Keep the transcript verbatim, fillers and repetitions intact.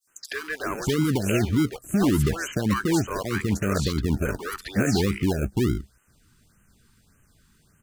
Send the dollars with food from First Arkansas Bank and Trust. Member F D I C.